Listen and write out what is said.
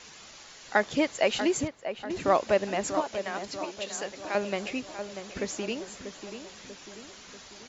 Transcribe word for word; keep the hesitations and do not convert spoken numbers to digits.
Are kids actually, Are kids actually enthralled by the mascot enough to be interested in parliamentary proceedings?